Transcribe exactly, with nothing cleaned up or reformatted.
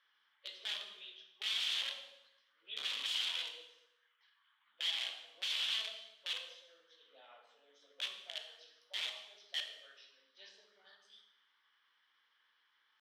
It's going to be twelve new titles that love closer to God. So there's a book title, it's a cross-study version of disciplines